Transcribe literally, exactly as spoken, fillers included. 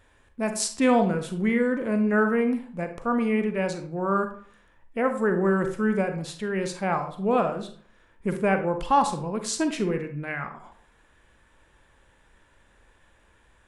That stillness, weird, unnerving, that permeated, as it were, everywhere through that mysterious house, was, if that were possible, accentuated now.